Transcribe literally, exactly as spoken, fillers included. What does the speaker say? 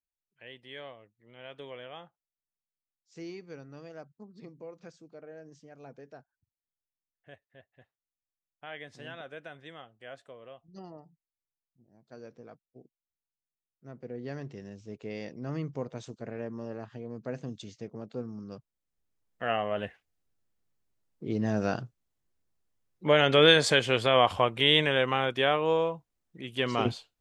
Ey, tío, ¿no era tu colega? Sí, pero no me la puto importa su carrera de enseñar la teta. Ah, que enseñan la teta encima. Qué asco, bro. No, no, cállate la pu... No, pero ya me entiendes, de que no me importa su carrera de modelaje, que me parece un chiste, como a todo el mundo. Ah, vale. Y nada, Bueno, entonces eso, estaba Joaquín, el hermano de Tiago. ¿Y quién sí. más?